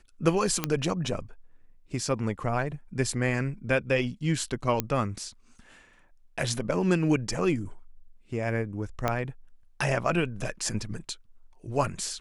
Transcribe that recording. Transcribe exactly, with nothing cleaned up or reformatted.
The voice of the Jubjub," he suddenly cried, this man that they used to call Dunce. "As the bellman would tell you," he added with pride, "I have uttered that sentiment once."